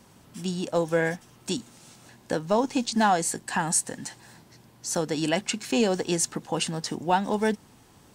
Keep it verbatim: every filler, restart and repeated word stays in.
V over D. The voltage now is a constant, so the electric field is proportional to one over